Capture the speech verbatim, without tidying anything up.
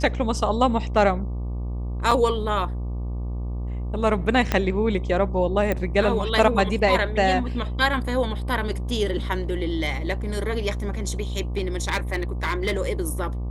شكله ما شاء الله محترم. اه والله. يلا ربنا يخليهولك يا رب. والله الرجالة اه والله هو المحترمة دي محترم، بقت. من يمه محترم، فهو محترم كتير الحمد لله. لكن الراجل يا اختي ما كانش بيحبني، مش عارفه انا كنت عامله له ايه بالظبط.